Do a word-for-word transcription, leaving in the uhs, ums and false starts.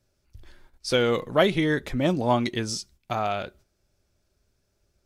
So right here, command long is uh,